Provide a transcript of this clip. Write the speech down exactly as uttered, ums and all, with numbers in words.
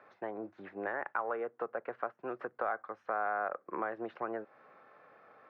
není divné, ale je to také fascinujúce to, ako sa moje zmýšľanie